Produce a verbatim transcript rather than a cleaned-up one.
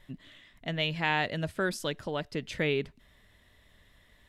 And they had, in the first like collected trade,